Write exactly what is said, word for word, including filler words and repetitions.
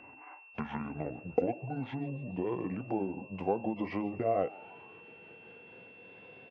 Ты же, ну, год бы жил, да, либо два года жил. Да.